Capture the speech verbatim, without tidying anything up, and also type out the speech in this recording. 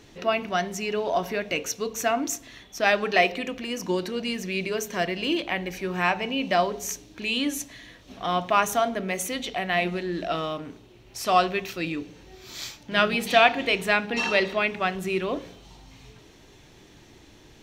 zero point one zero of your textbook sums. So I would like you to please go through these videos thoroughly, and if you have any doubts, please uh, pass on the message and I will um, solve it for you. Now we start with example twelve point one zero.